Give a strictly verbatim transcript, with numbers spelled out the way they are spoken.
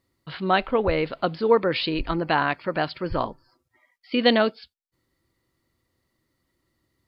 microwave absorber sheet on the back for best results. See the notes